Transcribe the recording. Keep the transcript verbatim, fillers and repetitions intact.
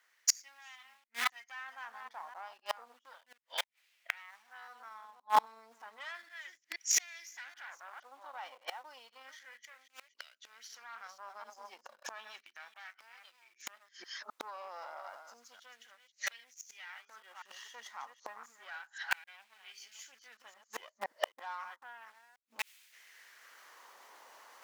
因为在加拿大能找到一个工作，然后呢，嗯，反正现在想找到工作吧，也不一定是政府的，就是希望能够跟自己的专业比较挂钩的，比如说做经济政策分析啊，或者是市场分析啊，然后或者一些数据分析，然后。